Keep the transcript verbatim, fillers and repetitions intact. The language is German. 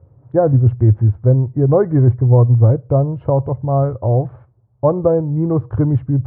Ja, liebe Spezies, wenn ihr neugierig geworden seid, dann schaut doch mal auf online Bindestrich krimispiel